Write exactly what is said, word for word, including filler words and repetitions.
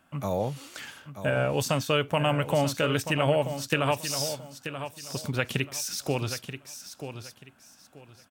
Ja. ja. Eh, och sen så är det på den amerikanska eller Stilla hav, Stilla havs, Stilla havs, vad ska man säga, krigsskådes.